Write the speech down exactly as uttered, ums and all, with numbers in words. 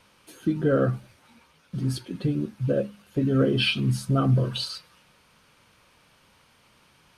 Figure disputing the Federation's numbers.